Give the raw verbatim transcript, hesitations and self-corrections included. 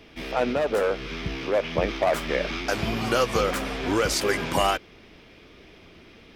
Another wrestling podcast. Another wrestling podcast.